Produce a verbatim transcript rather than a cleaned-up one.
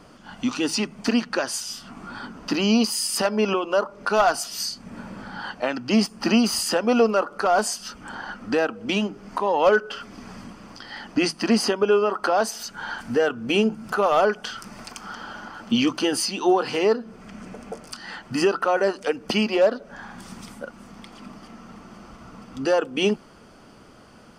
You can see three cusps, three semilunar cusps, and these three semilunar cusps, they are being called, these three semilunar cusps, they are being called, you can see over here, these are called as anterior, they are being